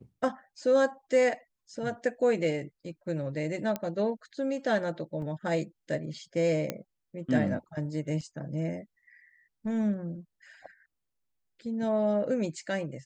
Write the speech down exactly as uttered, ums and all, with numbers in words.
あ、座って、座って漕いでいくので、で、なんか洞窟みたいなとこも入ったりして、みたいなうん。感じでしたね。うん。沖縄、海近いんです